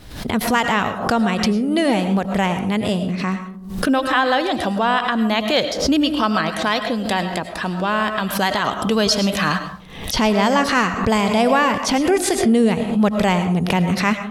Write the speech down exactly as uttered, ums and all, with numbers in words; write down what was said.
and flat out ก็หมายถึงเหนื่อยหมดแรงนั่นเองนะคะคุณนกคะแล้วอย่างคำว่า I'm naked นี่มีความหมายคล้ายคลึงกันกับคำว่า I'm flat out ด้วยใช่ไหมคะใช่แล้วล่ะค่ะแปลได้ว่าฉันรู้สึกเหนื่อยหมดแรงเหมือนกันนะคะ